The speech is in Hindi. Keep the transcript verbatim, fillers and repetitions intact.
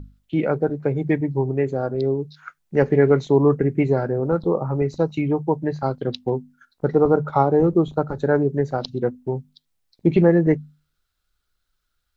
कि अगर कहीं पे भी घूमने जा रहे हो या फिर अगर सोलो ट्रिप ही जा रहे हो ना, तो हमेशा चीजों को अपने साथ रखो। मतलब अगर खा रहे हो तो उसका कचरा भी अपने साथ ही रखो, क्योंकि मैंने देख